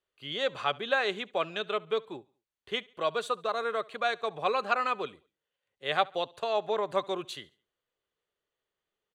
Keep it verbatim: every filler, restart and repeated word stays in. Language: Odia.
କିଏ ଭାବିଲା ଏହି ପଣ୍ୟଦ୍ରବ୍ୟକୁ ଠିକ୍ ପ୍ରବେଶ ଦ୍ୱାରରେ ରଖିବା ଏକ ଭଲ ଧାରଣା ବୋଲି? ଏହା ପଥ ଅବରୋଧ କରୁଛି।